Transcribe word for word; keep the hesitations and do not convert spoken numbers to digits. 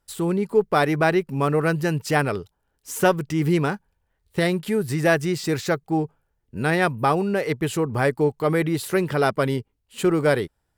सोनीको पारिवारिक मनोरञ्जन च्यानल सब टिभीमा 'थ्याङ्क यू जिजाजी' शीर्षकको नयाँ बाउन्न एपिसोड भएको कमेडी शृङ्खला पनि सुरु गरे।